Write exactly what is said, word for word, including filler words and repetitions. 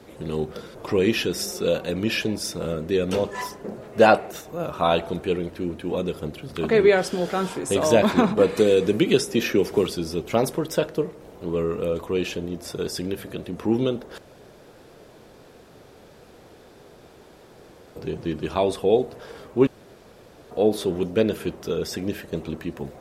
You know, Croatia's uh, emissions, uh, they are not that uh, high comparing to, to other countries. They, okay, we are small countries. So. Exactly. But uh, the biggest issue, of course, is the transport sector, where uh, Croatia needs a significant improvement. The, the, the household, which also would benefit uh, significantly people.